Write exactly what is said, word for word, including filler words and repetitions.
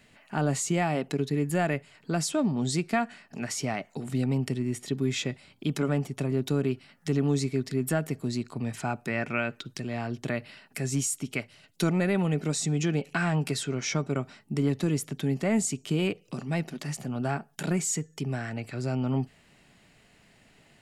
alla S I A E per utilizzare la sua musica. La S I A E ovviamente ridistribuisce i proventi tra gli autori delle musiche utilizzate, così come fa per tutte le altre casistiche. Torneremo nei prossimi giorni anche sullo sciopero degli autori statunitensi che ormai protestano da tre settimane, causando non